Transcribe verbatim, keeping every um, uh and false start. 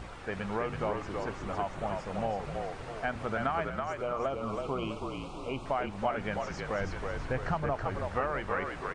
They've been road dogs at six and a half points or more. And for the Niners, they're eleven and three, a five one against the spread. They're coming off a very, very